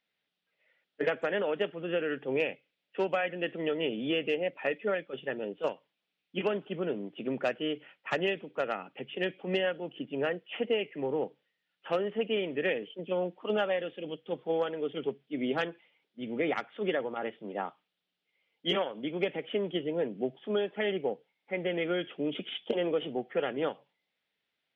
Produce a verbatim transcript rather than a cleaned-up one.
백악관은 어제 보도자료를 통해 조 바이든 대통령이 이에 대해 발표할 것이라면서 이번 기부는 지금까지 단일 국가가 백신을 구매하고 기증한 최대 규모로 전 세계인들을 신종 코로나 바이러스로부터 보호하는 것을 돕기 위한 미국의 약속이라고 말했습니다. 이어 미국의 백신 기증은 목숨을 살리고 팬데믹을 종식시키는 것이 목표라며